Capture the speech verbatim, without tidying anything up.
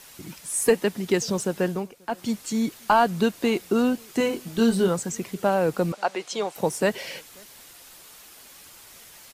Cette application s'appelle donc Appetit, A deux P E T deux E, hein, ça s'écrit pas comme appétit en français.